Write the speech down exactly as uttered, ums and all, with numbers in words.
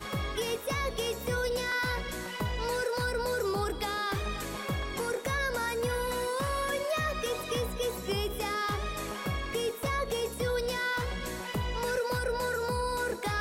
Кися, кисюня, мур-мур-мур-мурка, курка манюня, кись-кись-кись-кися. Кися, кисюня,